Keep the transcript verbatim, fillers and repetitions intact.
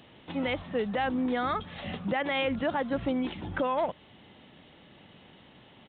Inès d'Amiens, d'Anaël de Radio Phoenix Caen.